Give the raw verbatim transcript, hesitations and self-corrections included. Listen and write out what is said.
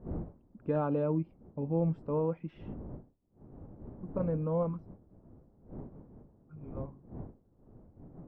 جاي عليه أوي أو هو مستواه وحش، خصوصا إن هو مثلا